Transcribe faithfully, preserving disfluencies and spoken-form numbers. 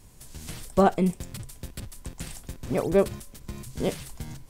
button. There we go. Yep.